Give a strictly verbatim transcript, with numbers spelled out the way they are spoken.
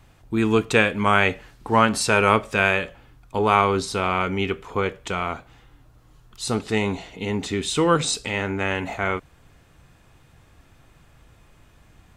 We looked at my grunt setup that allows uh, me to put uh, something into source and then have